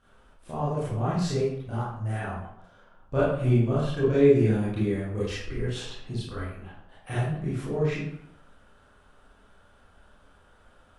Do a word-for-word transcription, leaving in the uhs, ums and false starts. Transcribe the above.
Father, for my sake, not now. But he must obey the idea which pierced his brain. And before she